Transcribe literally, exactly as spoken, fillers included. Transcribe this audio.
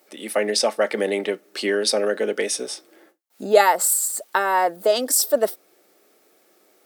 that you find yourself recommending to peers on a regular basis? Yes. Uh, thanks for the